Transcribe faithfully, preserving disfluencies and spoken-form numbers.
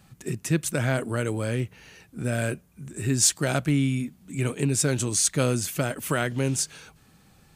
it tips the hat right away that his scrappy, you know, inessential scuzz fa- fragments